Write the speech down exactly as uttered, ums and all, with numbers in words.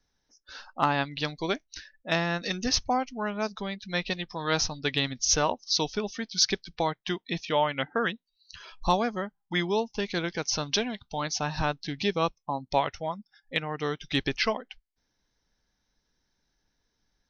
I am Guillaume Coudet, and in this part we're not going to make any progress on the game itself, so feel free to skip to part two if you are in a hurry. However, we will take a look at some generic points I had to give up on part one in order to keep it short.